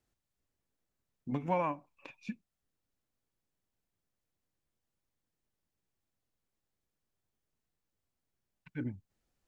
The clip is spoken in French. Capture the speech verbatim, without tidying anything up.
Donc voilà. Si- Très bien.